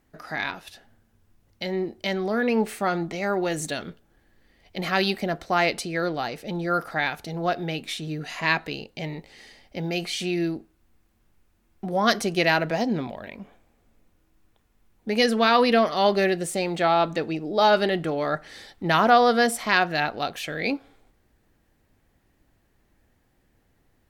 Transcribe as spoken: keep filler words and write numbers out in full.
craft and, and learning from their wisdom and how you can apply it to your life and your craft and what makes you happy and it makes you want to get out of bed in the morning. Because while we don't all go to the same job that we love and adore, not all of us have that luxury.